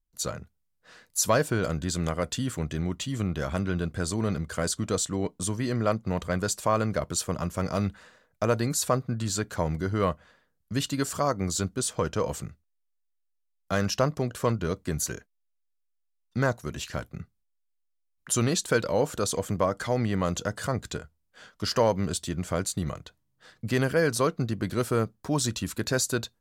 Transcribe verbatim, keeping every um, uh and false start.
sein. Zweifel an diesem Narrativ und den Motiven der handelnden Personen im Kreis Gütersloh sowie im Land Nordrhein-Westfalen gab es von Anfang an, allerdings fanden diese kaum Gehör. Wichtige Fragen sind bis heute offen. Ein Standpunkt von Dirk Ginzel. Merkwürdigkeiten. Zunächst fällt auf, dass offenbar kaum jemand erkrankte. Gestorben ist jedenfalls niemand. Generell sollten die Begriffe positiv getestet,